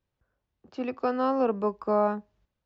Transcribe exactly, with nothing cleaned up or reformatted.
телеканал рбк